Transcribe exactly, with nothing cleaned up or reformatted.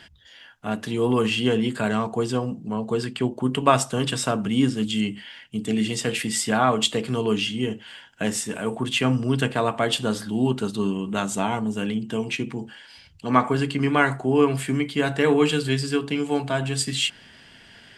A trilogia ali, cara, é uma coisa, uma coisa que eu curto bastante, essa brisa de inteligência artificial, de tecnologia. Esse- Eu curtia muito aquela parte das lutas, do- das armas ali, então, tipo, é uma coisa que me marcou, é um filme que até hoje, às vezes, eu tenho vontade de assistir.